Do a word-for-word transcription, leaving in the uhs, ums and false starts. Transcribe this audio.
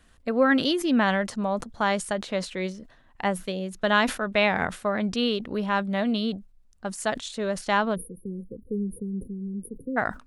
It were an easy matter to multiply such histories as these, but I forbear, for indeed we have no need of such to establish the things that seem to occur.